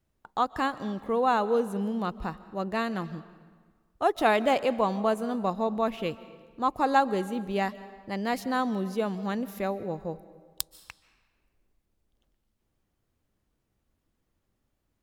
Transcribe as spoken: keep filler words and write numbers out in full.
ɔka nkrow a wozi mu mapa wɔ Ghana ho. Otware dɛ ibɔ mbɔdze no bɔ hɔ bɔhwɛ Makwala Guazibia na National Museum hɔn fɛw wɔ hɔ.